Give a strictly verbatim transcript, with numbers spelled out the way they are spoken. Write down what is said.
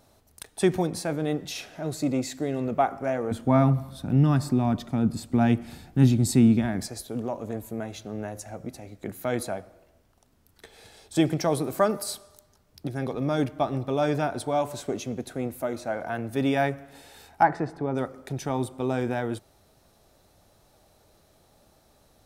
two point seven inch L C D screen on the back there as well, so a nice large colour display, and as you can see you get access to a lot of information on there to help you take a good photo. Zoom controls at the front. You've then got the mode button below that as well for switching between photo and video. Access to other controls below there as well.